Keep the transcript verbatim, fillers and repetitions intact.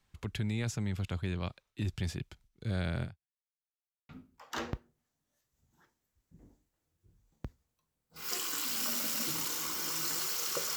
på turné som min första skiva i princip. Eh,